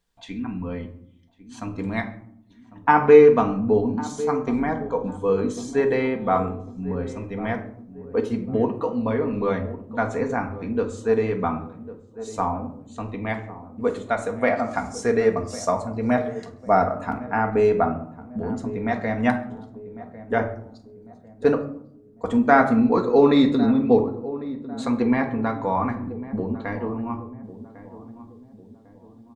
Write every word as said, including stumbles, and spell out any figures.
chính là mười xăng-ti-mét. a bê bằng bốn xăng-ti-mét cộng với xê đê bằng mười xăng-ti-mét. Vậy thì bốn cộng mấy bằng mười? Ta dễ dàng tính được xê đê bằng sáu xăng-ti-mét. Vậy chúng ta sẽ vẽ đoạn thẳng xê đê bằng sáu xăng-ti-mét và đoạn thẳng a bê bằng bốn xăng-ti-mét các em nhé. Đây. Trên của chúng ta thì mỗi cái ô ni tương ứng với một xăng-ti-mét chúng ta có này bốn cái thôi đúng không?